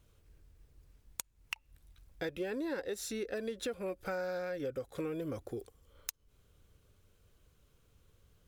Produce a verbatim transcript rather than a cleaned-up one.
Aduane a esi ani gye ho paa yɛ dɔkono ne mako.